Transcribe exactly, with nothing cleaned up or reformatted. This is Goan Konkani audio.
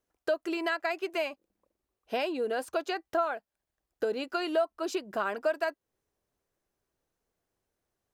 तकली ना काय कितें? हें युनेस्कोचें थळ, तरीकय लोक कशी घाण करतात.